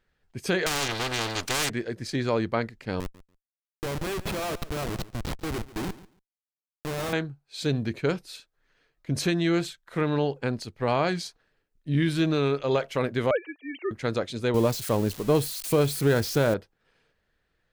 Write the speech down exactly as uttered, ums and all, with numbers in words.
They take all your money on the day. They, they seize all your bank account. Well, they charge now is considerably crime syndicate, continuous criminal enterprise, using an electronic device to use drug transactions. They were lesser felonies, but those first three I said,